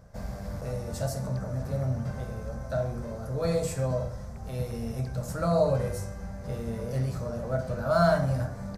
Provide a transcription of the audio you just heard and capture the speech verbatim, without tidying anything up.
Eh, ya se comprometieron eh, Octavio Argüello, eh, Héctor Flores, eh, el hijo de Roberto Labaña.